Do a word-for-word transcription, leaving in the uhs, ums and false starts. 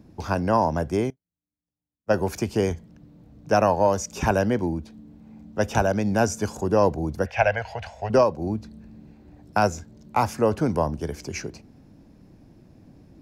یوحنا آمده و گفته که در آغاز کلمه بود و کلمه نزد خدا بود و کلمه خود خدا بود، از افلاطون وام گرفته شدیم.